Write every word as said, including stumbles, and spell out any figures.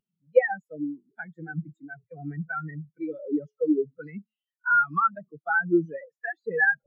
Ja som fakt, že mám piči matka momentálne pri Jožkovi úplne a mám takú fázu, že strašne rád